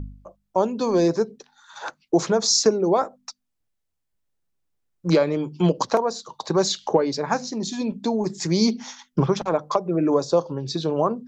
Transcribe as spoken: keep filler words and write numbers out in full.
underrated وفي نفس الوقت يعني مقتبس اقتباس كويس. انا حاسس ان سيزون اتنين و تلاتة ما كانوش على قدر الوثائق من سيزون واحد،